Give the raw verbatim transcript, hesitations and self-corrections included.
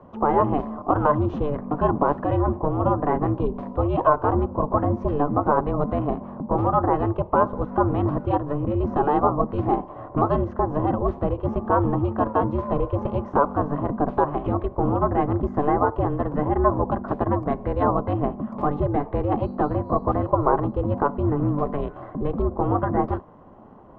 पाया है और ना ही शेर। अगर बात करें हम कोमोडो ड्रैगन की तो ये आकार में क्रोकोडाइल से लगभग आधे होते हैं। कोमोडो ड्रैगन के पास उसका मेन हथियार जहरीली सलाइवा होती है, मगर इसका जहर उस तरीके से काम नहीं करता जिस तरीके से एक सांप का जहर करता है, क्योंकि कोमोडो ड्रैगन की सलाइवा के अंदर जहर न होकर खतरनाक बैक्टीरिया होते हैं और ये बैक्टीरिया एक तगड़े क्रोकोडाइल को मारने के लिए काफी नहीं होते। लेकिन कोमोडो ड्रैगन